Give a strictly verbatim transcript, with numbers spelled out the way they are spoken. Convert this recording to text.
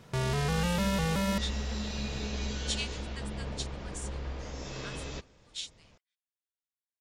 Череп достаточно массивный, а зубы мощные.